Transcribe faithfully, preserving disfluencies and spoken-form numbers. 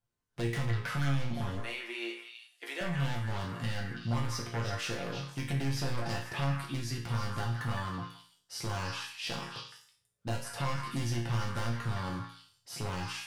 They come in cream or navy. If you don't have one and want to support our show, you can do so at talkeasypod.com slash shop. That's talkeasypod.com slash